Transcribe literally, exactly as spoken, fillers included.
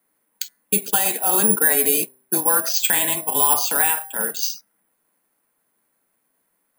He played Owen Grady, who works training velociraptors.